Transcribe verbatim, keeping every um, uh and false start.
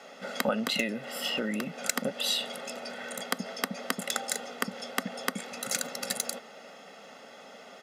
One, two, three, whoops.